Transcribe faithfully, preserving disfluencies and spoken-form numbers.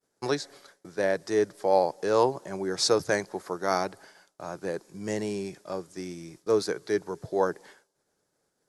families that did fall ill, and we are so thankful for God uh, that many of the those that did report